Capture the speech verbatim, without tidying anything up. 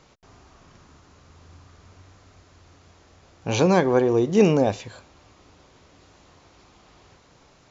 жена говорила иди нафиг